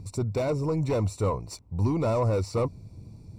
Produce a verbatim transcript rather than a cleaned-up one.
To dazzling gemstones, Blue Nile has some